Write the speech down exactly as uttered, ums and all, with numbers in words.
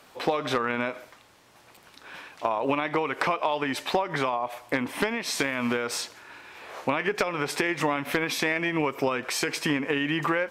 plugs are in it. Uh, when I go to cut all these plugs off and finish sand this, when I get down to the stage where I'm finished sanding with like sixty and eighty grit,